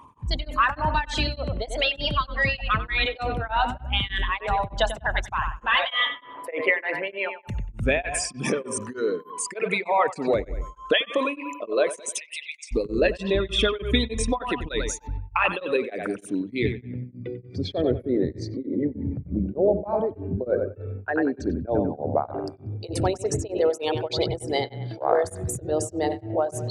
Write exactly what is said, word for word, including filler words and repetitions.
to do. I don't know about you, this made me hungry. I'm ready to go grub, and I know just the perfect spot. Bye, man. Take care. Nice meeting you. That smells good. It's gonna be hard to wait. Thankfully, Alexa's taking me to the legendary Sherman Phoenix Marketplace. I know they got good food here. So Sherman Phoenix, you, you, you know about it, but I need to know more about it. In twenty sixteen, there was the unfortunate incident where Sybil Smith was